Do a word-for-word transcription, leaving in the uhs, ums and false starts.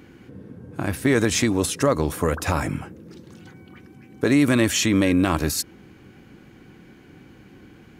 I fear that she will struggle for a time. But even if she may not escape,